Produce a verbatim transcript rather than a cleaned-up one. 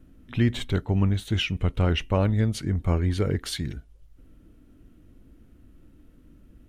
Mitglied der Kommunistischen Partei Spaniens im Pariser Exil.